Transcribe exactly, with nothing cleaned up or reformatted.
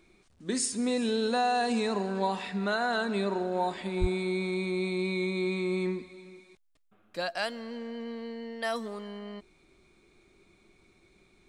Bismillahirrahmanirrahim. كأنهن